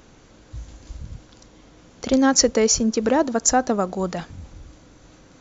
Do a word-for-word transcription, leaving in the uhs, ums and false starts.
тринадцатое сентября двадцатого года